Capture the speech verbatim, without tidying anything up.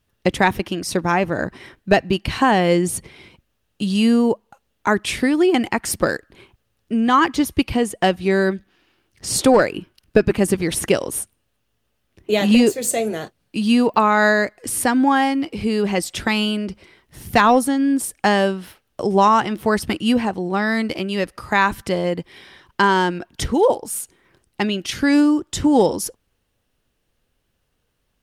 a trafficking survivor, but because you are truly an expert, not just because of your story, but because of your skills. Yeah, you, thanks for saying that. You are someone who has trained thousands of law enforcement. You have learned and you have crafted um, tools. I mean, true tools.